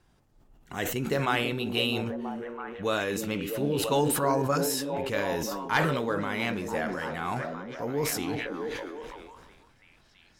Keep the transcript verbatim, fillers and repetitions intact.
I think that Miami game was maybe fool's gold for all of us because I don't know where Miami's at right now, but we'll see.